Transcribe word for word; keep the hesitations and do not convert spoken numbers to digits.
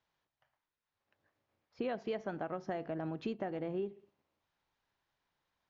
Sí o sí a Santa Rosa de Calamuchita, ¿querés ir?